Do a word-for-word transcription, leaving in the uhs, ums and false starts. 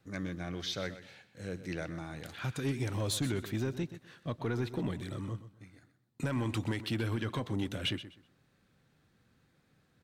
nem önállóság dilemmája. Hát igen, ha a szülők fizetik, akkor ez egy komoly dilemma. Igen. Nem mondtuk még ki, de hogy a kapunyítási